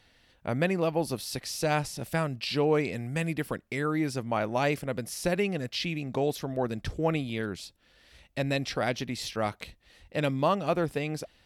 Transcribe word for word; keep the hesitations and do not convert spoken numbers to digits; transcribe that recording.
uh, many levels of success. I found joy in many different areas of my life, and I've been setting and achieving goals for more than twenty years. And then tragedy struck. And among other things,